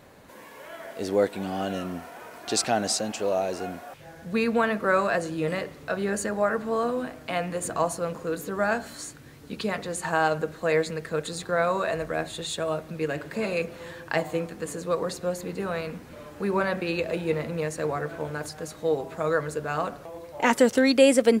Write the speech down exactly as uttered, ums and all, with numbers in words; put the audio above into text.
is working on and just kind of centralizing. We want to grow as a unit of U S A Water Polo, and this also includes the refs. You can't just have the players and the coaches grow and the refs just show up and be like, okay, I think that this is what we're supposed to be doing. We want to be a unit in U S A Water Polo, and that's what this whole program is about. After three days of